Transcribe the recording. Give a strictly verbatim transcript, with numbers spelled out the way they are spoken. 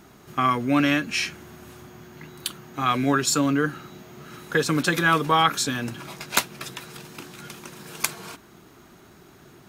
uh, one inch uh, mortise cylinder. Okay, so I'm going to take it out of the box and